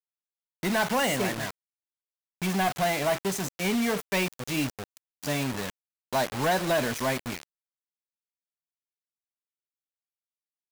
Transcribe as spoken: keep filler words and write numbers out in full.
He's not playing right now. He's not playing. Like, this is in your face Jesus saying this. Like, red letters right here.